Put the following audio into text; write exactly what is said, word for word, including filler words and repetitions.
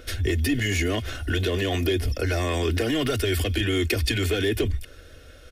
Et début juin, le dernier en date, la, le dernier en date avait frappé le quartier de Valette.